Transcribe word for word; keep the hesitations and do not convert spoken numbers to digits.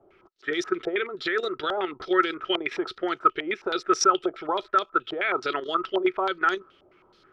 Jason Tatum and Jaylen Brown poured in twenty-six points apiece as the Celtics roughed up the Jazz in a one twenty-five ninety.